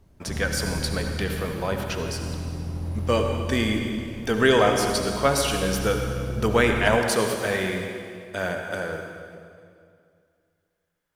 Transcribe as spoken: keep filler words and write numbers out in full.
to get someone to make different life choices. But the the real answer to the question is that the way out of a, uh, a